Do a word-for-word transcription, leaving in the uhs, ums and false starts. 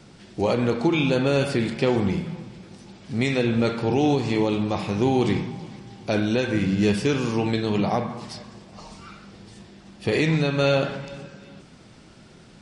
وأن كل ما في الكون من المكروه والمحذور الذي يفر منه العبد فإنما